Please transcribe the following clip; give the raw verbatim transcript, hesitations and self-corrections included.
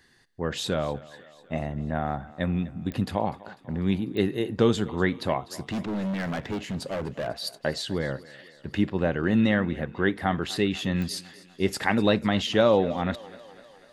or so, and uh, and we can talk. I mean, we it, it, those are great talks. The people in there, my patrons, are the best. I swear. The people that are in there, we have great conversations. It's kind of like my show on a